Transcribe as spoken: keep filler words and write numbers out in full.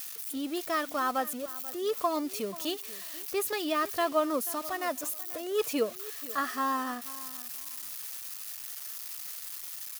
इभी कारको आवाज यति कम थियो कि त्यसमा यात्रा गर्नु सपना जस्तै थियो। आहा!